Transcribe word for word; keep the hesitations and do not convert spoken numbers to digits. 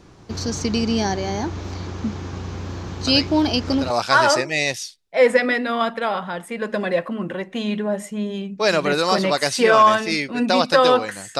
एक सौ अस्सी डिग्री आ रहा है जे con econo ¿Trabajas de Ah, ese mes? ese mes no va a trabajar, sí, lo tomaría como un retiro así, Bueno, pero tomás sus vacaciones, desconexión, sí, un está bastante buena. detox.